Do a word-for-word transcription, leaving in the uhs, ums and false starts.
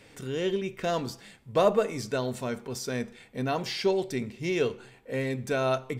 rarely comes. Baba is down five percent and I'm shorting here. And uh,